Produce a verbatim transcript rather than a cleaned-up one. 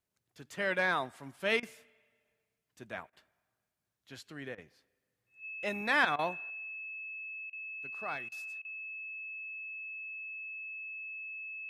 to tear down from faith to doubt. Just three days. And now, the Christ